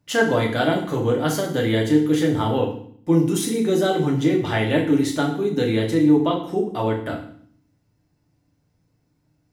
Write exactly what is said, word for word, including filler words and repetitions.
च्या गोंयकारांक खबर आसा दर्याचेर कशें न्हांवप, पूण दुसरी गजाल म्हणजे भायल्या टुरिस्टांकूय दर्याचेर येवपाक खूब आवडटा.